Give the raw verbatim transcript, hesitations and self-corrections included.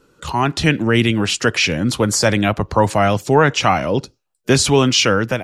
content rating restrictions when setting up a profile for a child. This will ensure that